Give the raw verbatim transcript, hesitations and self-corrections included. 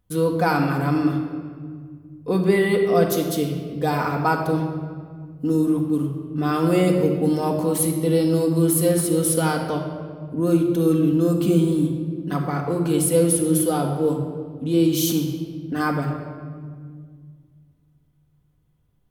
Izu ụka a mara mma. Obere ọchịchị ga-agbatụ n'urukpuru ma nwee okpomọkụ sitere n'ogo Celsius atọ ruo itoolu n'oke ehihie nakwa ogo Celsius abụọ ruo isii n'abalị.